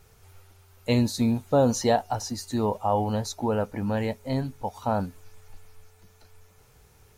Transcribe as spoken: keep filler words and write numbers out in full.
En su infancia asistió a una escuela primaria en Pohang.